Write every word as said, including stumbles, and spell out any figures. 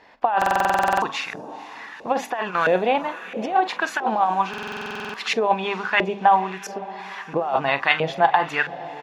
по ночи. В остальное время девочка сама может в чем ей выходить на улицу. Главное, конечно, одет